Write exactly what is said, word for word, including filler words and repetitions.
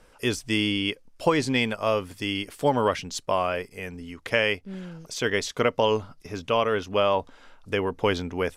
is the poisoning of the former Russian spy in the U K, mm. Sergei Skripal, his daughter as well. They were poisoned with